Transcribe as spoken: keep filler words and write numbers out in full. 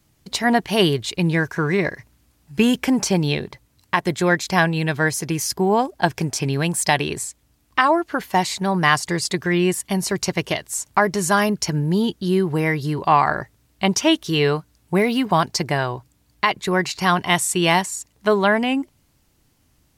Turn a page in your career. Be continued at the Georgetown University School of Continuing Studies. Our professional master's degrees and certificates are designed to meet you where you are and take you where you want to go. At Georgetown S C S, the learning